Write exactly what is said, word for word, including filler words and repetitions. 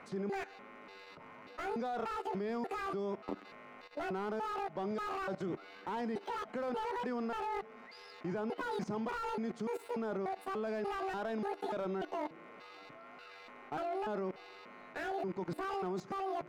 Cinema మేము నాన్న బంగారాజు ఆయన ఇక్కడ ఉన్నారు. ఇదంతా సంభాషణ చూస్తున్నారు. నారాయణ గారు అన్నారు. ఇంకొకసారి నమస్కారం